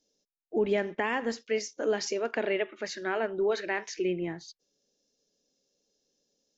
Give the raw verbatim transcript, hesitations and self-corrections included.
Orientà després la seva carrera professional en dues grans línies.